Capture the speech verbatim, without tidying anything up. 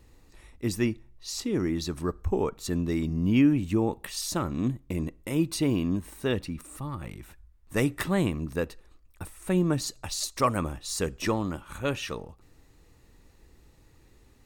is the series of reports in the New York Sun in eighteen thirty-five. They claimed that a famous astronomer, Sir John Herschel,